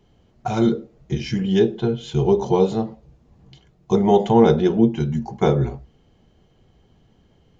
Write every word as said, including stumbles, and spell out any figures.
Hal et Juliette se recroisent, augmentant la déroute du coupable.